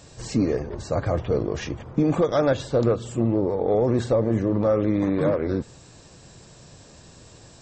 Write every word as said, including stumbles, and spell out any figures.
მცირე საქართველოში. იმ ქვეყანაში, სადაც სულ ორი სამი ჟურნალი არის